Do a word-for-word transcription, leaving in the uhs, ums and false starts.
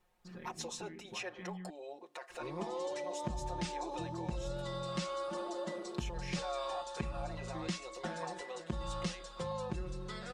A co se týče doku, tak tady mám možnost nastavit jeho velikost, což primárně záleží na tom, jak máte velký displej.